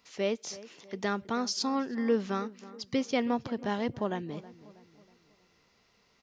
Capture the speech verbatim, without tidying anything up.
faite d'un pain sans levain spécialement préparé pour la messe.